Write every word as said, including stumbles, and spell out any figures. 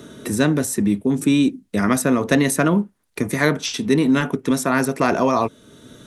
التزام، بس بيكون في يعني مثلا لو تانية ثانوي كان في حاجة بتشدني إن أنا كنت مثلا عايز أطلع الأول على